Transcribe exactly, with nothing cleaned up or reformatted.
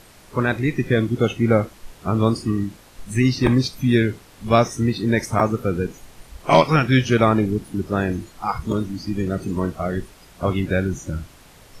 von Athletik her ein guter Spieler. Ansonsten sehe ich hier nicht viel, was mich in Ekstase versetzt. Außer natürlich Jelani Woods mit seinen acht, neun Receiving nach den neun Tagen. Aber gegen Dallas, ja.